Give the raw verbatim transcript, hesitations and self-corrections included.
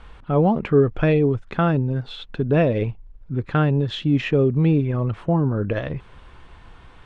I want to repay with kindness today the kindness you showed me on a former day.